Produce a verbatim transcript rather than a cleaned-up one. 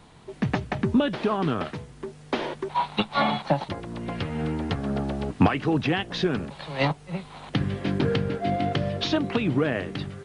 Madonna. Michael Jackson. Simply Red.